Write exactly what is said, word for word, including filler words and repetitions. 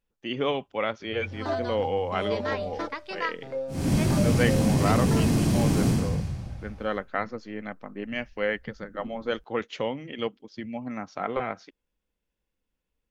divertido, por así decírtelo, o 寝れ algo ばい como, 畑が eh, no sé, como raro que hicimos dentro, dentro de la casa, así en la pandemia, fue que sacamos el colchón y lo pusimos en la sala, así